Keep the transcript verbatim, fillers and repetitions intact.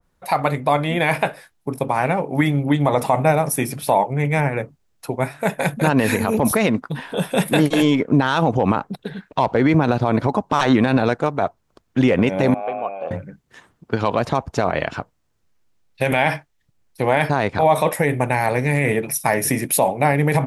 ทำมาถึงตอนนี้นะคุณสบายแล้ววิ่งวิ่งมาราธอนได้แล้วสี่สิบสองง่ายๆเลยถูกไหม นั่นเนี่ยสิครับผมก็เห็นมีน้าของผมอะออกไปวิ่งมาราธอนเขาก็ไปอยู่นั่นนะแล้วก็แบบเหรียญเนี่เต็มไปหมดเลยออคือเขาก็ชอบจอยอะครับใช่ไหมใช่ไหมใช่ครับเพราะว่าเขาเทรนมานานแล้วไงใส่สี่สิบสองได้นี่ไม่ธร